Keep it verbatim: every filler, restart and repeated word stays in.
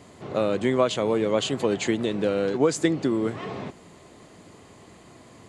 Uh, during rush hour, you're rushing for the train, and the worst thing to